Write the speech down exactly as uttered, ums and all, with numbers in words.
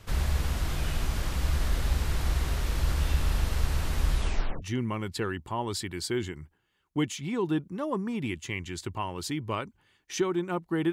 June monetary policy decision, which yielded no immediate changes to policy but showed an upgraded